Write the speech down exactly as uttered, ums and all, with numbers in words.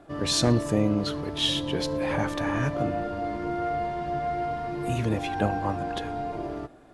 There's some things which just have to happen, even if you don't want them to.